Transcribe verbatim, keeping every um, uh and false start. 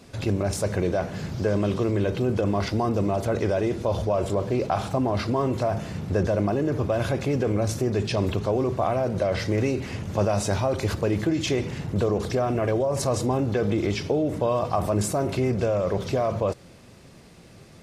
کې مرسته کړې ده. د ملګرو ملتونو د ماشومان د ملاتړ ادارې په خوارځواکۍ اخته ماشومان ته د درملنې په برخه کې د مرستې د چمتو کولو په اړه د شمیرې په داسې حال کې خبرې کړې چې د روغتیا نړیوال سازمان دبليو ایچ او په افغانستان کې د روغتیا په